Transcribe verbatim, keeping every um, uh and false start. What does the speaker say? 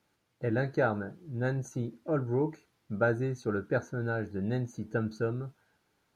Elle incarne Nancy Holbrook, basée sur le personnage de Nancy Thompson,